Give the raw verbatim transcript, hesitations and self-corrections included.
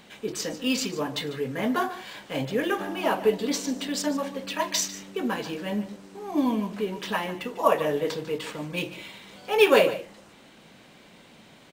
It's an easy one to remember, and you look me up and listen to some of the tracks, you might even hmm, be inclined to order a little bit from me. Anyway,